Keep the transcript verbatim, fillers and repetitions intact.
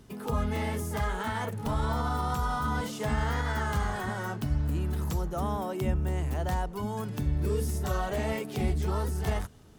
کنه سحر پاشم، این خدای مهربون دوست داره که جزو